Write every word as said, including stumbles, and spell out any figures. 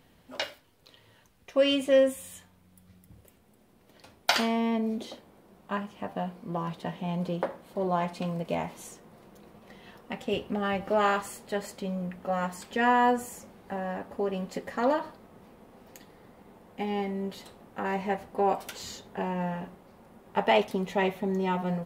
tweezers, and I have a lighter handy for lighting the gas. I keep my glass just in glass jars uh, according to colour, and I have got uh, a baking tray from the oven